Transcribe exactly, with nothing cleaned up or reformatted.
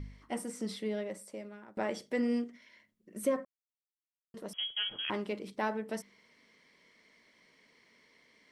Es ist ein schwieriges Thema, aber ich bin sehr, was angeht. Ich glaube, was